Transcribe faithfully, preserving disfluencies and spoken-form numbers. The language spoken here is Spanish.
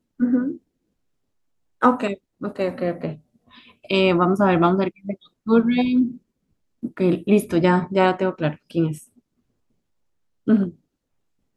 Ujú. Ok, ok, ok, ok. Eh, vamos a ver, vamos a ver qué se me ocurre. Ok, listo, ya, ya tengo claro quién es. Ujú.